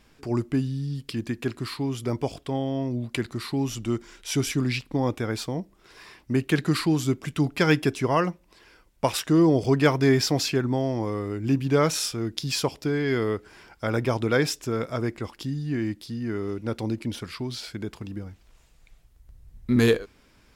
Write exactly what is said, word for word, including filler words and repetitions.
pour le pays, qui était quelque chose d'important ou quelque chose de sociologiquement intéressant, mais quelque chose de plutôt caricatural, parce qu'on regardait essentiellement euh, les bidasses euh, qui sortaient euh, à la gare de l'Est euh, avec leurs quilles et qui euh, n'attendaient qu'une seule chose, c'est d'être libérés. Mais